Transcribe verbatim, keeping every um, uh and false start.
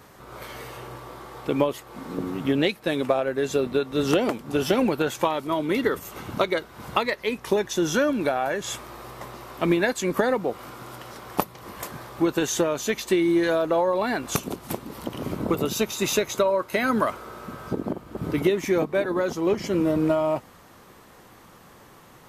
The most unique thing about it is the, the, the zoom. The zoom with this five millimeter. I got I got eight clicks of zoom, guys. I mean, that's incredible. With this uh, sixty dollar lens, with a sixty-six dollar camera, that gives you a better resolution than uh,